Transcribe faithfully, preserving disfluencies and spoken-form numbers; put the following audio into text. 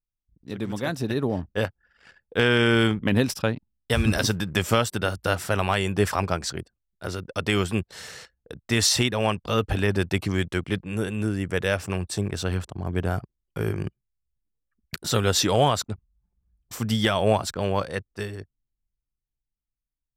Ja, det må gerne til et ord. Ja. Øh, Men helst tre. Jamen, altså, det, det første, der, der falder mig ind, det er fremgangsrigt. Altså, og det er jo sådan, det er set over en bred palette, det kan vi dykke lidt ned, ned i, hvad det er for nogle ting, jeg så hæfter mig ved der. Øh, så vil jeg sige overraskende. Fordi jeg er overrasket over, at, øh,